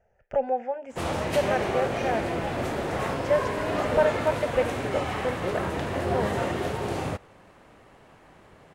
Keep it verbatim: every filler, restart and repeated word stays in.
promovăm discuții de marțial reale, ceea ce mi se pare foarte periculos, pentru că nu.